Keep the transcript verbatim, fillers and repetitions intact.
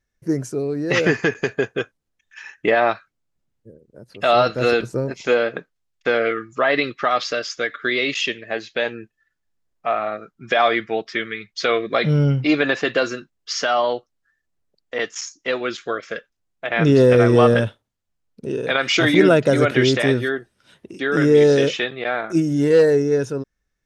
I think so. Yeah. Yeah. Yeah, that's what's Uh, up. That's the what's up. the the writing process, the creation has been uh valuable to me. So like Mm, even if it doesn't sell, it's it was worth it. And and yeah, I love it. yeah, yeah. And I'm I sure feel you like as you a understand creative, you're you're a yeah, musician, yeah. yeah, yeah. So